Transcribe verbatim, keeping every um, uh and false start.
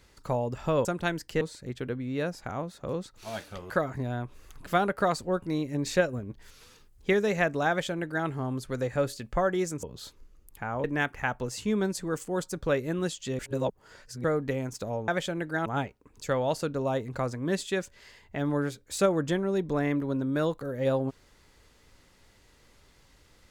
called Ho. Sometimes kids, H O W E S, house, hose. I like hose. Cro- yeah. Found across Orkney and Shetland. Here they had lavish underground homes where they hosted parties and how kidnapped hapless humans who were forced to play endless jigs. Crow danced all lavish underground light. Tro also delight in causing mischief, and were so were generally blamed when the milk or ale